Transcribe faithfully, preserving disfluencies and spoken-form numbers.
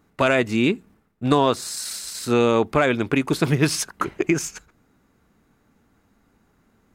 пародии, но с правильным прикусом из... из...